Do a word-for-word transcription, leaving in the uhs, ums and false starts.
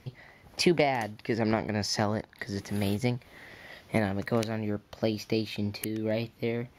Too bad, because I'm not going to sell it, because it's amazing. And um, it goes on your PlayStation two right there.